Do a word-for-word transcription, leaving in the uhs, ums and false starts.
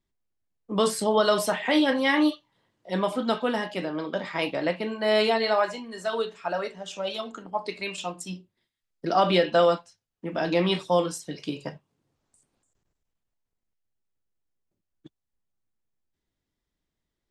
بص، هو لو صحيا يعني المفروض ناكلها كده من غير حاجة، لكن آه، يعني لو عايزين نزود حلاوتها شوية ممكن نحط كريم شانتيه الأبيض دوت، يبقى جميل خالص في الكيكة.